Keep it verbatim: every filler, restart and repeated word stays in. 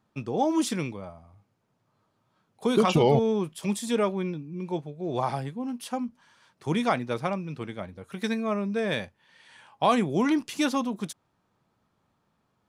너무 싫은 거야. 거기 그쵸. 가서도 정치질 하고 있는 거 보고 와 이거는 참 도리가 아니다. 사람들은 도리가 아니다. 그렇게 생각하는데 아니 올림픽에서도 그